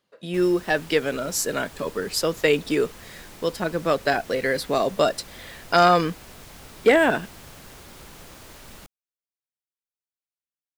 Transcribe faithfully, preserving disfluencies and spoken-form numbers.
you have given us in October, so thank you. We'll talk about that later as well, but um yeah,